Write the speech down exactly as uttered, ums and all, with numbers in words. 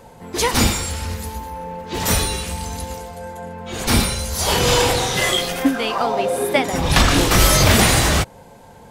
They always said I was